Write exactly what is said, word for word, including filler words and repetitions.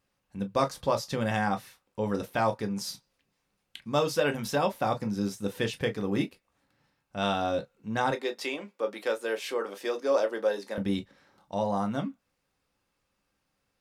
And the Bucks plus two and a half over the Falcons. Mo said it himself. Falcons is the fish pick of the week. Uh, not a good team, but because they're short of a field goal, everybody's going to be all on them.